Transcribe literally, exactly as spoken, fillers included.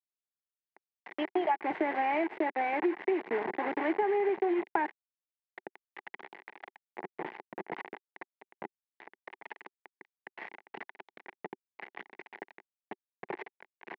Y mira que se ve, se ve difícil, porque tú me dices a mí que un paso.